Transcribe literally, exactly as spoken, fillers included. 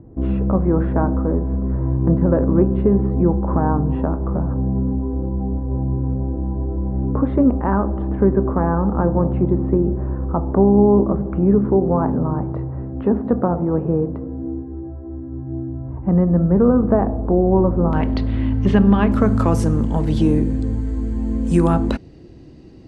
of your chakras until it reaches your crown chakra. Pushing out through the crown, I want you to see a ball of beautiful white light just above your head. And in the middle of that ball of light is a microcosm of you. You are